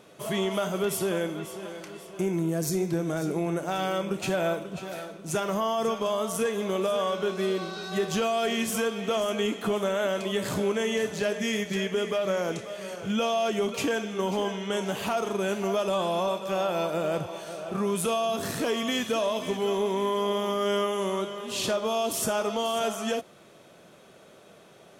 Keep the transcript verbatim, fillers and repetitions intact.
فی محبس این یزید ملعون امر کرد زنها رو با زین العابدین یه جایی زندانی کنن، یه خونه جدیدی ببرن. لا یکنهم من حر ولا قر. روزا خیلی داغ بود، شبا سرما از